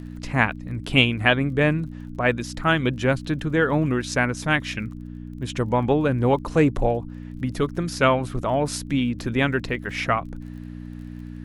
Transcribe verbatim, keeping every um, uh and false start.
Tat and Cain having been, by this time, adjusted to their owner's satisfaction, Mister Bumble and Noah Claypole betook themselves with all speed to the undertaker's shop.